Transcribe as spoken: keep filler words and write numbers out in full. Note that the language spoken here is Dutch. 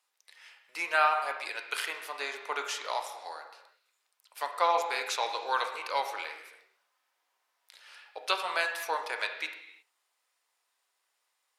Die naam heb je in het begin van deze productie al gehoord. Van Kalsbeek zal de oorlog niet overleven. Op dat moment vormt hij met Piet